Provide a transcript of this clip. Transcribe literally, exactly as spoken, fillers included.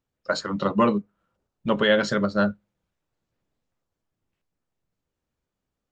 hacer un transbordo. No podían hacer más nada.